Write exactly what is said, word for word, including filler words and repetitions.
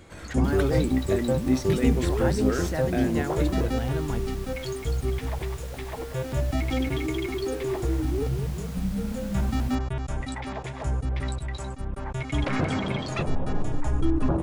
Trial eight, and this claim was preserved seventeen hours to Atlanta, Mike.